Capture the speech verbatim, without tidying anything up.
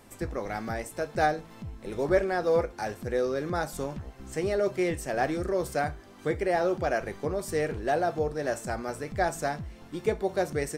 este programa estatal, el gobernador Alfredo del Mazo señaló que el salario rosa fue creado para reconocer la labor de las amas de casa y que pocas veces